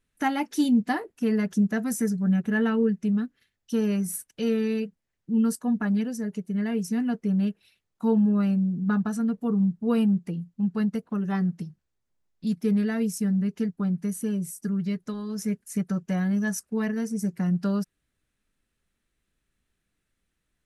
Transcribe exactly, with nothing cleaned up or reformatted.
Está la quinta, que la quinta pues se suponía que era la última, que es eh, unos compañeros, el que tiene la visión lo tiene como en, van pasando por un puente, un puente colgante, y tiene la visión de que el puente se destruye todo, se, se totean esas cuerdas y se caen todos.